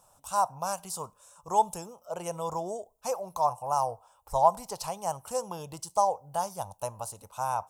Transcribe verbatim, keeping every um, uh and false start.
ภาพมากที่สุดรวมถึงเรียนรู้ให้องค์กรของเราพร้อมที่จะใช้งานเครื่องมือดิจิทัลได้อย่างเต็มประสิทธิภาพ